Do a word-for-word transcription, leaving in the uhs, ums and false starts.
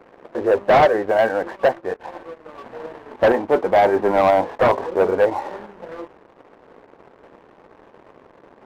It has batteries and I didn't expect it. I didn't put the batteries in there when I installed this the other day.